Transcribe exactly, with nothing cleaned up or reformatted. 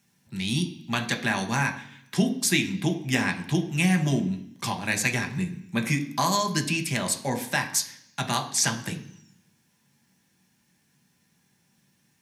นี้มันจะแปลว่าทุกสิ่งทุกอย่างทุกแง่มุมของอะไรสักอย่างหนึ่งมันคือ all the details or facts about something